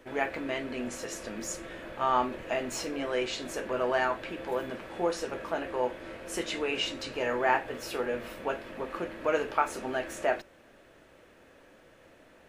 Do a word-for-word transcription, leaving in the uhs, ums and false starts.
recommending systems um, and simulations that would allow people in the course of a clinical situation to get a rapid sort of what what could what are the possible next steps.